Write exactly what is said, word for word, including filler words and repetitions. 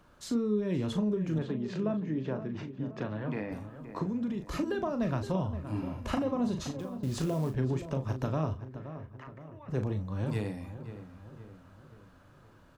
스의 여성들 중에서 이슬람주의자들이 있잖아요. 네. 그분들이 탈레반에 가서 음. 탈레반에서 진정 이슬람을 배우고 싶다고 갔다가 돼버린 거예요. 네.